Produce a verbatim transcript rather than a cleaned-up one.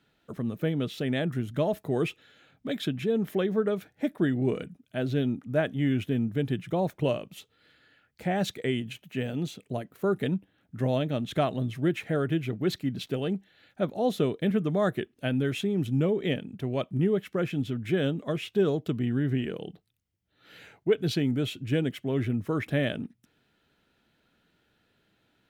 from the famous Saint Andrews golf course makes a gin flavored of hickory wood, as in that used in vintage golf clubs. Cask-aged gins, like Firkin, drawing on Scotland's rich heritage of whiskey distilling, have also entered the market, and there seems no end to what new expressions of gin are still to be revealed. Witnessing this gin explosion firsthand,